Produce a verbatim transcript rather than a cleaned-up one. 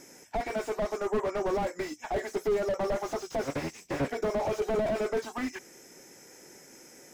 How can I survive in the world with no one like me? I used to feel like my life was such a tragedy. Don't know Ultraviolet Elementary.